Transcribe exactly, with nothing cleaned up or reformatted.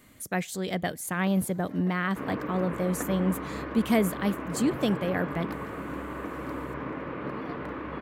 especially about science, about math, like all of those things, because I do think they are bent